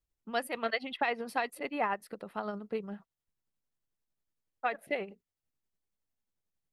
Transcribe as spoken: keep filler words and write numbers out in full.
Uma semana a gente faz um só de seriados que eu tô falando, prima. Pode ser.